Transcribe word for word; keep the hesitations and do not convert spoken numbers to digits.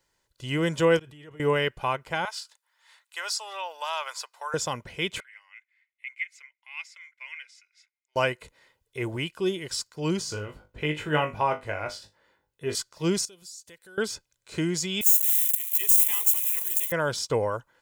Do you enjoy the D W A podcast? Give us a little love and support us on Patreon and get some awesome bonuses, like a weekly exclusive Patreon podcast, exclusive stickers, koozies, and discounts on everything in our store,